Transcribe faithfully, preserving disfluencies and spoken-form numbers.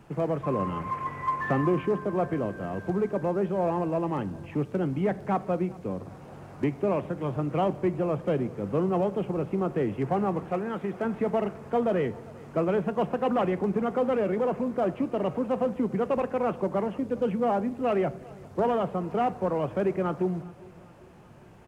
Fa Barcelona. S'endú Schuster la pilota. El públic aplaudeix l'alemany. Schuster envia cap a Víctor. Víctor al cercle central petja l'esfèrica. Dona una volta sobre si mateix i fa una excel·lent assistència per Calderé. Calderé s'acosta cap l'àrea, continua Calderé, arriba a la frontal, xuta, refús defensiu, pilota per Carrasco. Carrasco intenta jugar a dins l'àrea. Prova de centrar, però l'esfèrica ha anat un